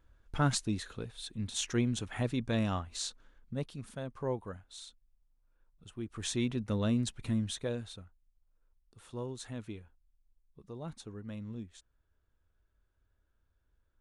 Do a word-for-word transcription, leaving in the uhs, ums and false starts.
past these cliffs into streams of heavy bay ice, making fair progress. As we proceeded, the lanes became scarcer, the flows heavier, but the latter remained loose.